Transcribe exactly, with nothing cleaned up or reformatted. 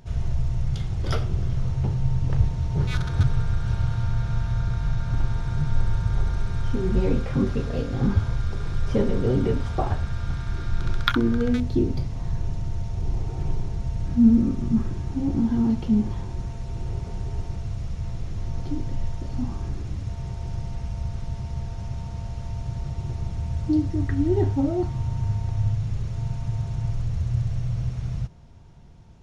She's very comfy right now. She has a really good spot. She's really cute. Hmm. I don't know how I can do that though. You're so beautiful.